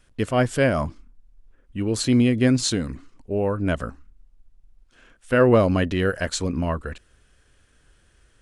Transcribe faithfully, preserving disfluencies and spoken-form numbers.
If I fail, you will see me again soon, or never. Farewell, my dear, excellent Margaret.